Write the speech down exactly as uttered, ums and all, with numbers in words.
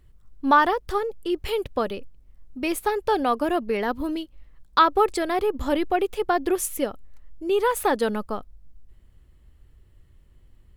Marathon event ପରେ ବେସାନ୍ତ ନଗର ବେଳାଭୂମି ଆବର୍ଜନାରେ ଭରି ପଡ଼ିଥିବା ଦୃଶ୍ୟ ନିରାଶାଜନକ।